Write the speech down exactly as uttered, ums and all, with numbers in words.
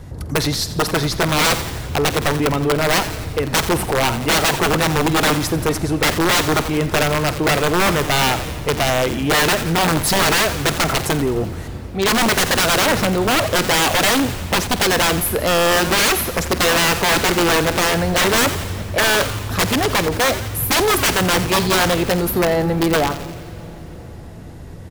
Beste sistema bat aldaketa handia eman duena da, datuzkoa. Ja, gaurko egunean mobilera iristen zaizkizu datuak, gure klientela non hartu behar dugun, eta ia ere, non utzi ere, bertan jartzen digu. Miramonde atera gara, esan dugu, eta orain ospitalerantz goaz, ospitalerako aterdio honetaren ingaida, jakineko duke, zen izaten da gehien egiten duzuen bidea?